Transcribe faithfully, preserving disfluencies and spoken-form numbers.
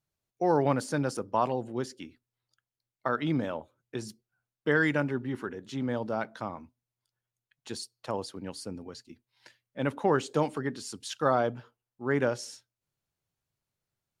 or want to send us a bottle of whiskey, our email is buriedunderbuford at gmail dot com. Just tell us when you'll send the whiskey. And of course, don't forget to subscribe, rate us,